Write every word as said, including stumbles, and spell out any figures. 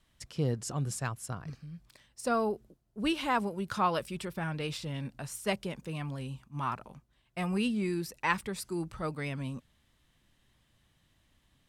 kids on the South Side. Mm-hmm. So we have what we call at Future Foundation a second family model, and we use after-school programming